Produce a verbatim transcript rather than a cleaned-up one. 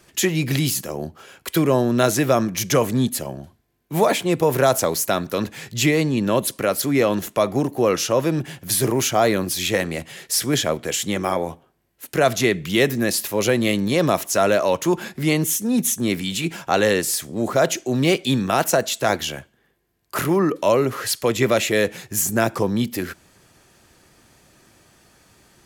czyli glizdą, którą nazywam dżdżownicą. Właśnie powracał stamtąd. Dzień i noc pracuje on w pagórku olszowym, wzruszając ziemię. Słyszał też niemało. Wprawdzie biedne stworzenie nie ma wcale oczu, więc nic nie widzi, ale słuchać umie i macać także. Król Olch spodziewa się znakomitych